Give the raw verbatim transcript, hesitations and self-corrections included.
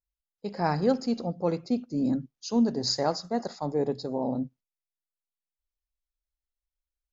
Ik ha hieltyd oan polityk dien, sûnder der sels better fan wurde te wollen.